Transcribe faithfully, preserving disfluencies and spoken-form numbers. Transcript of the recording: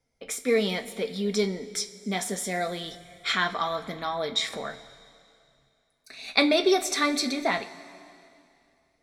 experience that you didn't necessarily have all of the knowledge for. And maybe it's time to do that.